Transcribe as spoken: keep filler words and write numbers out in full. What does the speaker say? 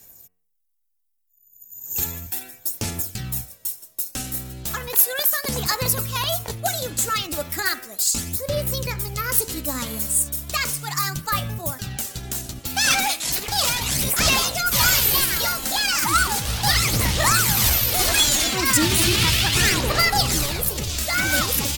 Are Mitsuru-san and the others okay? What are you trying to accomplish? Who do you think that Minazaki guy is? That's what I'll fight for!